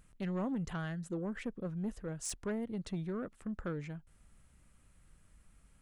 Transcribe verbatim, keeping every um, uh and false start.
In Roman times, the worship of Mithra spread into Europe from Persia.